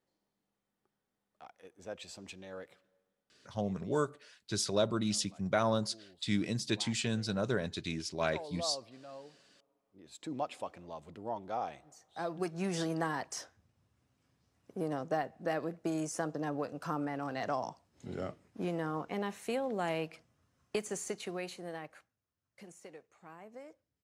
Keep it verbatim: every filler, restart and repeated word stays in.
Is that just some generic home and work, to celebrities seeking balance, to institutions and other entities like you? Love, you know, it's too much fucking love with the wrong guy. I would usually not. You know, that that would be something I wouldn't comment on at all. Yeah. You know, and I feel like it's a situation that I consider private.